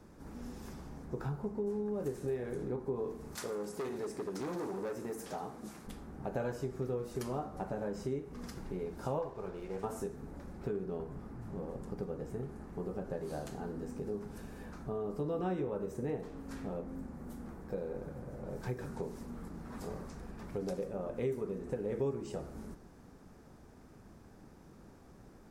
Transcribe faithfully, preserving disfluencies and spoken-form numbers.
韓国はですね、よくしているんですけど、日本語も同じですか？新しいブドウ酒は新しい、えー、皮袋に入れますというの言葉ですね、物語があるんですけど、その内容はですね、改革、英語で言ったらレボリューション、